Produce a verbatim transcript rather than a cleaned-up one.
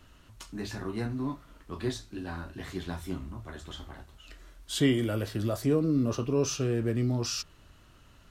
desarrollando lo que es la legislación, ¿no?, para estos aparatos. Sí, la legislación, nosotros eh, venimos